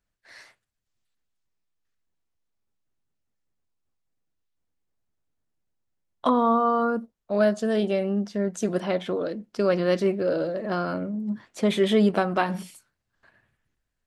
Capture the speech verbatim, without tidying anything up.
哦，我也真的已经就是记不太住了，就我觉得这个，嗯，确实是一般般。